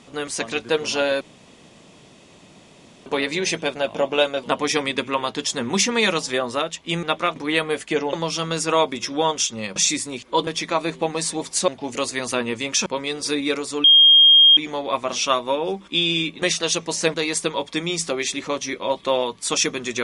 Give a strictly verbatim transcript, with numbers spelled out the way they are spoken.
Żadnym sekretem, że pojawiły się pewne problemy na poziomie dyplomatycznym. Musimy je rozwiązać i naprawdę próbujemy w kierunku, co możemy zrobić łącznie. Z nich od ciekawych pomysłów, co w rozwiązanie większe pomiędzy Jerozolimą a Warszawą i myślę, że postępnie jestem optymistą, jeśli chodzi o to, co się będzie działo.